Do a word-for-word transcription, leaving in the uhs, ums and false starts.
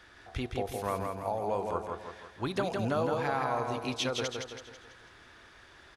people from all over. We don't know how the, each other